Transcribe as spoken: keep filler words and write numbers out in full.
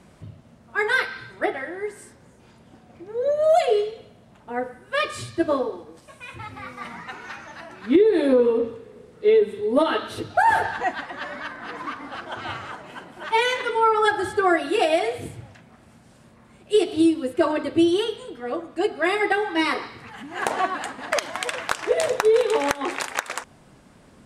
are not critters. We are vegetables. You is lunch. And the moral of the story is, if you was going to be eaten, good grammar don't matter.